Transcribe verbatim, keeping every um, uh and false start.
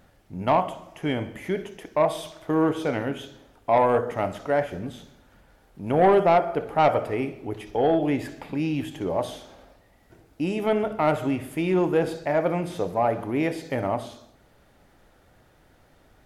not to impute to us poor sinners our transgressions, nor that depravity which always cleaves to us, even as we feel this evidence of thy grace in us,